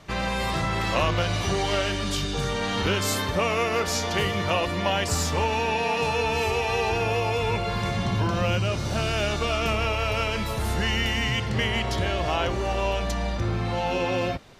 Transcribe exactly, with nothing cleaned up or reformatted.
Come and quench this thirsting of my soul. Bread of heaven, feed me till I want